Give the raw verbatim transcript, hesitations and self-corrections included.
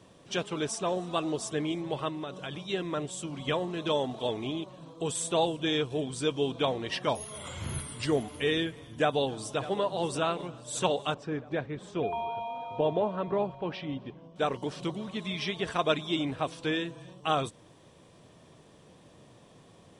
حجت الاسلام و المسلمین محمد علی منصوریان دامغانی، استاد حوزه و دانشگاه. جمعه دوازدهم آذر ساعت ده صبح با ما همراه باشید در گفتگوی ویژه خبری این هفته از